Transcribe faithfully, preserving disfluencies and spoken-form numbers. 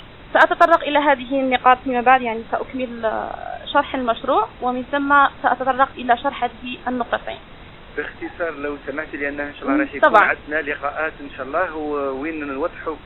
سأتطرق إلى هذه النقاط فيما بعد، يعني سأكمل شرح المشروع ومن ثم سأتطرق إلى شرح هذه النقطتين باختصار لو سمحت، لأن إن شاء الله راح يكون عندنا لقاءات إن شاء الله وين نوضحوا